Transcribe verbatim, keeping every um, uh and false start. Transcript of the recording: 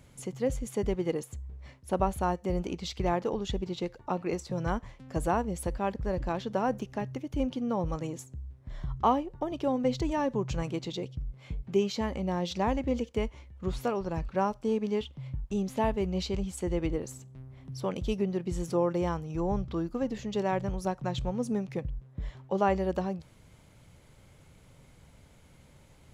Stres hissedebiliriz. Sabah saatlerinde ilişkilerde oluşabilecek agresyona, kaza ve sakarlıklara karşı daha dikkatli ve temkinli olmalıyız. Ay on iki on beşte Yay burcuna geçecek. Değişen enerjilerle birlikte ruhsal olarak rahatlayabilir, iyimser ve neşeli hissedebiliriz. Son iki gündür bizi zorlayan yoğun duygu ve düşüncelerden uzaklaşmamız mümkün. Olaylara daha